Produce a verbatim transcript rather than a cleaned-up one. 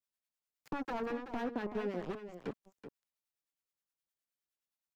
two thousand five hundred eighty-six.